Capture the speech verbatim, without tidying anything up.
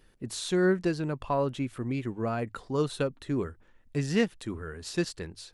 It served as an apology for me to ride close up to her, as if to her assistance.